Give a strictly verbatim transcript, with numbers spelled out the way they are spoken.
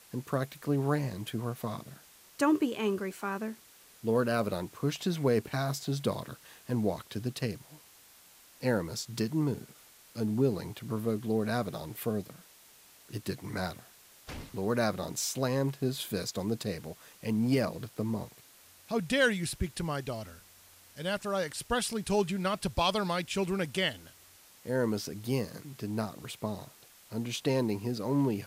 and practically ran to her father. Don't be angry, Father. Lord Avedon pushed his way past his daughter and walked to the table. Aramis didn't move, unwilling to provoke Lord Avedon further. It didn't matter. Lord Avedon slammed his fist on the table and yelled at the monk. How dare you speak to my daughter? And after I expressly told you not to bother my children again. Aramis again did not respond, understanding his only